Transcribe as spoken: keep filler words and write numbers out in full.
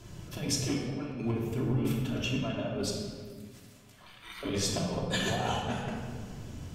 Thanksgiving with the roof touching my nose. We stop. Wow.